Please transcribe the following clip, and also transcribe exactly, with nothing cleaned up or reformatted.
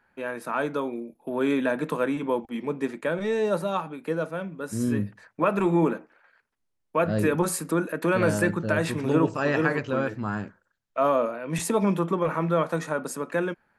يعني صعايده و- وايه لهجته غريبه وبيمد في الكلام ايه يا صاحبي كده فاهم، بس امم. واد رجوله. واد ايوه. بص تقول تقول انا ازاي كنت ت- عايش من تطلبه غيره في من اي غيره في حاجه تلاقيه واقف الكليه. معاك. اه مش سيبك من تطلب، الحمد لله ما محتاجش حاجه، بس بتكلم